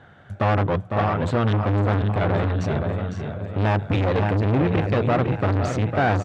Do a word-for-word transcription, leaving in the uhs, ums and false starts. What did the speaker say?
tarkoittaa, niin se on ehkä hyvä käydä ensin läpi. Eli se hyvin pitkään tarkoittaa sitä,